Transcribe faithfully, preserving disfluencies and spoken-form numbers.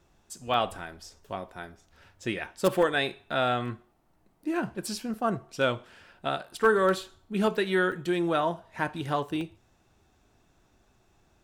It's wild times. Wild times. So yeah. So Fortnite, um, yeah, it's just been fun. So, uh, Storygoers, we hope that you're doing well, happy, healthy.